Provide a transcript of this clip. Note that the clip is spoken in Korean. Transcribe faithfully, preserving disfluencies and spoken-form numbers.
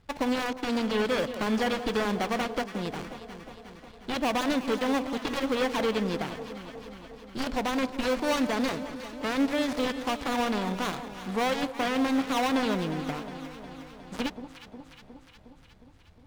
공유할 수 있는 기회를 완전히 기대한다고 밝혔습니다. 이 법안은 개정 후 구십 일 후에 발효됩니다. 이 법안의 주요 후원자는 앤드류 즈위커 상원의원과 로이 펠먼 하원의원입니다.